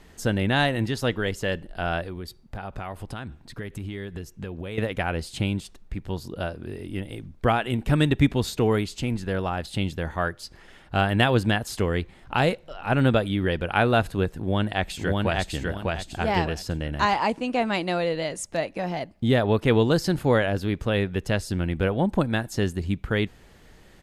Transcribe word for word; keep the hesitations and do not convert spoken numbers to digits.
Sunday night. And just like Ray said, uh, it was a powerful time. It's great to hear this, the way that God has changed people's, uh, you know, it brought in, come into people's stories, changed their lives, changed their hearts. Uh, and that was Matt's story. I I don't know about you, Ray, but I left with one extra one question, extra one question after yeah, this Sunday night. I, I think I might know what it is, but go ahead. Yeah, well, okay, well, listen for it as we play the testimony. But at one point, Matt says that he prayed